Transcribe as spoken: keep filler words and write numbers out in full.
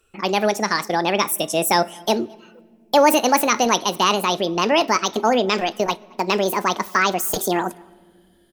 I never went to the hospital, never got stitches, so it it wasn't it must have not been like as bad as I remember it, but I can only remember it through like the memories of like a five or six year old.